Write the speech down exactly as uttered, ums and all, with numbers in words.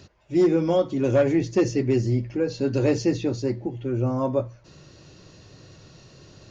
Vivement il rajustait ses besicles, se dressait sur ses courtes jambes.